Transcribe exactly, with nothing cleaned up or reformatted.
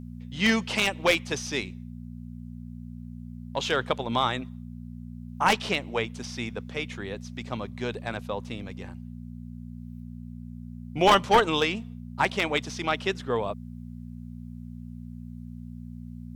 you can't wait to see? I'll share a couple of mine. I can't wait to see the Patriots become a good N F L team again. More importantly, I can't wait to see my kids grow up.